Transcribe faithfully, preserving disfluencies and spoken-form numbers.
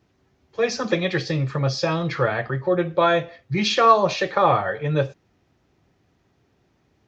Play something interesting from a soundtrack recorded by Vishal Shekhar in the